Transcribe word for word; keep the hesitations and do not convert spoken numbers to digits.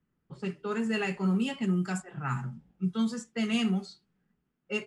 sectores de la economía que nunca cerraron. Entonces tenemos, eh,